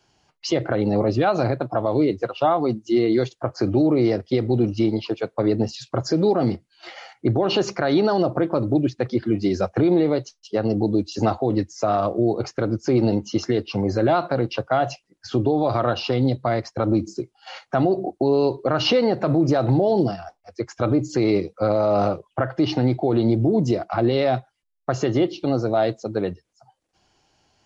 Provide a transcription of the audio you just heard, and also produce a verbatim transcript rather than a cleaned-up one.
Все краіны Еўразвяза гэта прававыя дзяржавы, дзе ёсць працэдуры, якія будуць дзейнічаць у адпаведнасці з працэдурамі. І большасць краінаў, напрыклад, будуць такіх людзей затрымліваць, яны будуць знаходзіцца ў экстрадыцыйным ці следчым ізалятары, чакаць судовага рашэння па экстрадыцыі. Таму рашэнне-то будзе адмоўнае, экстрадыцыі э, практычна ніколі не будзе, але пасядзець, што называецца, давядзецца.